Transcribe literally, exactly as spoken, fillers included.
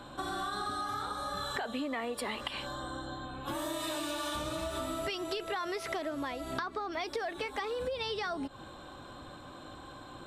कभी नहीं जाएंगे। पिंकी प्रॉमिस करो माई, आप हमें छोड़ के कहीं भी नहीं जाओगी।